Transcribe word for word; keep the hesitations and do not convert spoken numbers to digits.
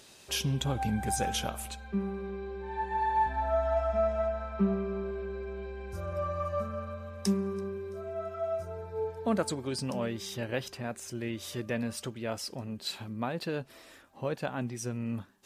Tolkien-Gesellschaft. Und dazu begrüßen euch recht herzlich Dennis, Tobias und Malte heute an diesem